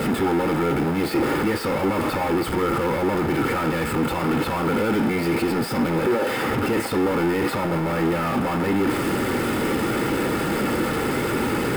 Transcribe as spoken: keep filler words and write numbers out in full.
to a lot of urban music. Yes, I love Tyler's work, I love a bit of Kanye from time to time, but urban music isn't something that yeah. gets a lot of airtime on my, uh, my media.